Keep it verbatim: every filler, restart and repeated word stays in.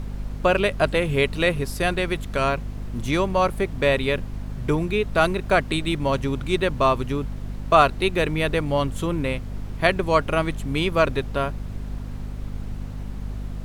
ਉੱਪਰਲੇ ਅਤੇ ਹੇਠਲੇ ਹਿੱਸਿਆਂ ਦੇ ਵਿਚਕਾਰ ਜਿਓਮੌਰਫਿਕ ਬੈਰੀਅਰ ਡੂੰਘੀ ਤੰਗ ਘਾਟੀ ਦੀ ਮੌਜੂਦਗੀ ਦੇ ਬਾਵਜੂਦ ਭਾਰਤੀ ਗਰਮੀਆਂ ਦੇ ਮੌਨਸੂਨ ਨੇ ਹੈੱਡਵਾਟਰਾਂ ਵਿੱਚ ਮੀਂਹ ਵਰ ਦਿੱਤਾ।